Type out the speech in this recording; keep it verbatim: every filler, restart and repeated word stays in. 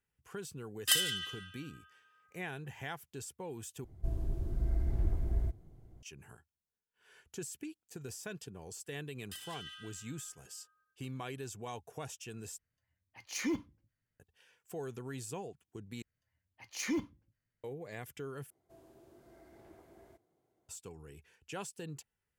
prisoner within could be, and half disposed to question her. To speak to the sentinel standing in front was useless. He might as well question the Achoo! For the result would be Achoo! Oh, after a story, just in